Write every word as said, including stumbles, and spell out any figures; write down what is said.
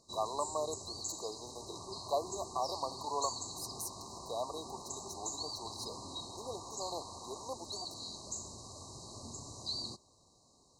കള്ളന്മാരെ പിടിച്ചു കഴിഞ്ഞിരുന്നെങ്കിൽ കഴിഞ്ഞ അരമണിക്കൂറോളം സി സി ടി വി ക്യാമറയെ കുറിച്ചുള്ള ചോദ്യങ്ങൾ ചോദിച്ച് നിങ്ങൾ എന്തിനാണ് എന്നെ ബുദ്ധിമുട്ടി?